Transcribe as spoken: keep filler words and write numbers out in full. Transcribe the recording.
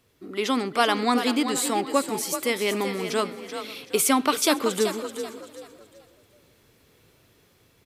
Les gens n'ont pas la moindre idée de ce en quoi consistait réellement mon job. Et c'est en partie à cause de vous.